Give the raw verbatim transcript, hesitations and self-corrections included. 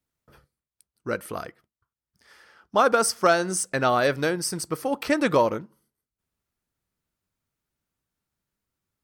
Red flag. My best friends and I have known since before kindergarten.